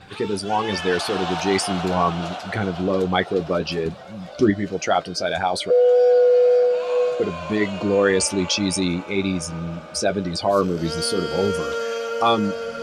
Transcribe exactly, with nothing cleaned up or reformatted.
as long as they're sort of the Jason Blum kind of low micro budget, three people trapped inside a house, but a big, gloriously cheesy eighties and seventies horror movies is sort of over. Um,